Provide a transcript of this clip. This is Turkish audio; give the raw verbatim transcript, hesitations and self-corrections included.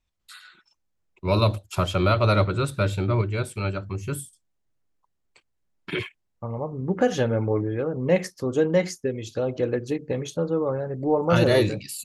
Valla çarşambaya kadar yapacağız. Perşembe hocaya sunacakmışız. Anlamadım. Bu perşembe mi oluyor ya? Next hoca next demişti. Ha, gelecek demişti acaba. Yani bu olmaz Hayır herhalde. hayır.